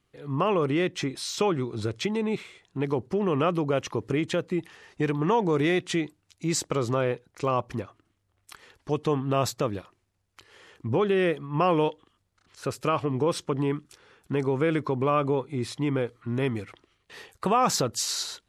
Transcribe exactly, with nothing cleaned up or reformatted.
malo riječi solju začinjenih, nego puno nadugačko pričati, jer mnogo riječi isprazna je tlapnja. Potom nastavlja. Bolje je malo sa strahom Gospodnjim, nego veliko blago i s njime nemir. Kvasac